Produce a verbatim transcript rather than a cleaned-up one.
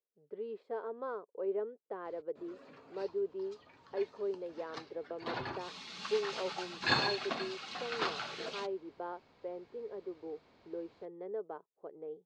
ꯗ꯭ꯔꯤꯁ꯭ꯌ ꯑꯃ ꯑꯣꯏꯔꯝ ꯇꯥꯔꯕꯗꯤ ꯃꯗꯨꯗꯤ ꯑꯩꯈꯣꯏꯅ ꯌꯥꯝꯗ꯭ꯔꯕꯃꯛꯇ ꯄꯨꯡ ꯑꯍꯨꯝ ꯐꯥꯎꯕꯗꯤ ꯆꯪꯅ ꯍꯥꯏꯔꯤꯕ ꯄꯦꯟꯇꯤꯡ ꯑꯗꯨꯕꯨ ꯂꯣꯏꯁꯟꯅꯅꯕ ꯍꯣꯠꯅꯩ꯫